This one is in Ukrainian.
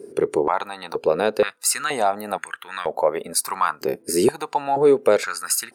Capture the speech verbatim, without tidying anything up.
При поверненні до планети всі наявні на борту наукові інструменти. З їх допомогою перше з настільки